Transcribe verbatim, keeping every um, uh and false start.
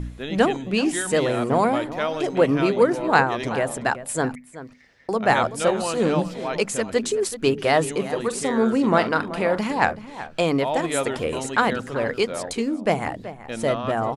Don't be silly, Nora. It wouldn't be worthwhile to guess about something about so soon, except that you speak as if it were someone we might not care to have. And if that's the case, I declare it's too bad, said Belle.